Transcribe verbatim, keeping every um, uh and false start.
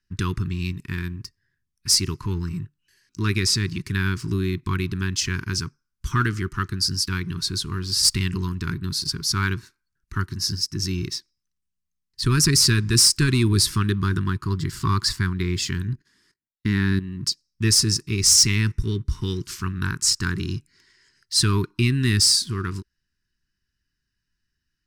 dopamine and acetylcholine. Like I said, you can have Lewy body dementia as a part of your Parkinson's diagnosis or as a standalone diagnosis outside of Parkinson's disease. So as I said, this study was funded by the Michael J. Fox Foundation, and this is a sample pulled from that study. So in this sort of